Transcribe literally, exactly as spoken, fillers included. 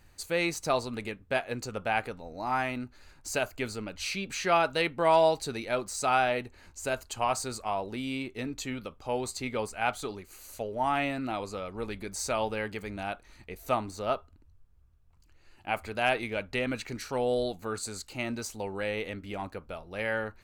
face, tells him to get ba- into the back of the line. Seth gives him a cheap shot. They brawl to the outside. Seth tosses Ali into the post. He goes absolutely flying. That was a really good sell there, giving that a thumbs up. After that, you got Damage Control versus Candice LeRae and Bianca Belair.